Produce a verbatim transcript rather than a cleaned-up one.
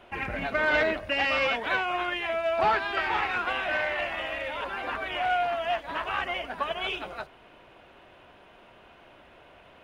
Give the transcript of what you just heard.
Happy birthday to you! Horse! Come on in, buddy!